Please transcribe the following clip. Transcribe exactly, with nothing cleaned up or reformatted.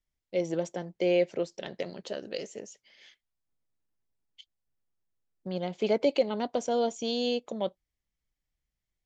Es bastante frustrante muchas veces. Mira, fíjate que no me ha pasado así como